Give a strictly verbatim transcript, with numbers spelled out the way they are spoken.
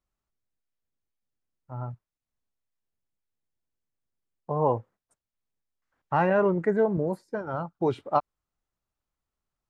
हाँ। ओह। हाँ यार, उनके जो मोस्ट है ना पुष्पा।